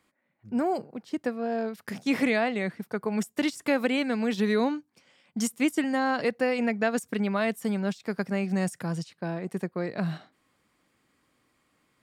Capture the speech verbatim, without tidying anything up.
Ну, учитывая, в каких реалиях и в каком историческое время мы живем, действительно, это иногда воспринимается немножечко как наивная сказочка. И ты такой... Ах.